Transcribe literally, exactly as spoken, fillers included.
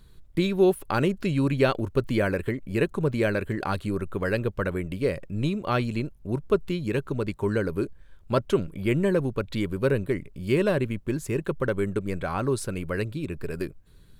டிஒஃப் அனைத்து யூரியா உற்பத்தியாளர்கள், இறக்குமதியாளர்கள் ஆகியோருக்கு வழங்கப்பட வேண்டிய நீம் ஆயிலின் உற்பத்தி இறக்குமதி கொள்ளளவு மற்றும் எண்ணளவு பற்றிய விவரங்கள் ஏல அறிவிப்பில் சேர்க்கப்பட வேண்டும் என்ற ஆலோசனை வழங்கி இருக்கிறது.